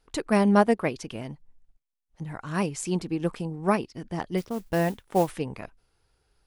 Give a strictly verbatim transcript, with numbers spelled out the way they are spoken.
to Grandmother Great again, and her eyes seemed to be looking right at that little burnt forefinger.